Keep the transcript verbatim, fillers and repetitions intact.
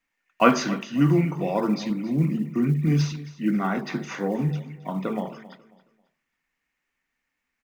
Als Regierung waren sie nun im Bündnis United Front an der Macht.